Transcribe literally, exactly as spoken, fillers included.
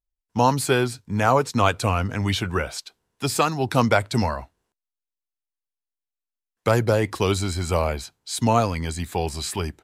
Mom says, now it's nighttime and we should rest. The sun will come back tomorrow. Bei Bei closes his eyes, smiling as he falls asleep.